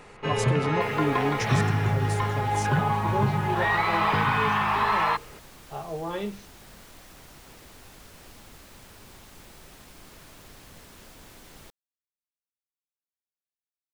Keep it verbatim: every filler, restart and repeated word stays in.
Muscles are not really interested in those kind of setup. For those of you that have uh, arranged